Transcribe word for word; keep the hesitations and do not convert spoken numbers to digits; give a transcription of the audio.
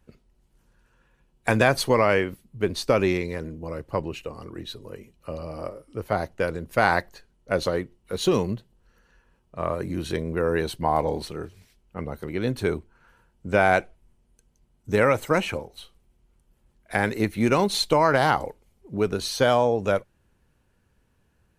And that's what I've been studying and what I published on recently. Uh, the fact that, in fact, as I assumed, uh, using various models that are, I'm not going to get into, that there are thresholds. And if you don't start out with a cell that